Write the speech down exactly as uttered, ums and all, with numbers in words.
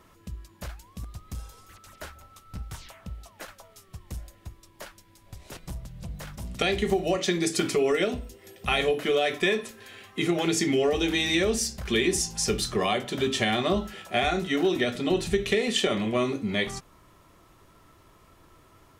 Thank you for watching this tutorial. I hope you liked it. If you want to see more of the videos, please subscribe to the channel and you will get a notification when next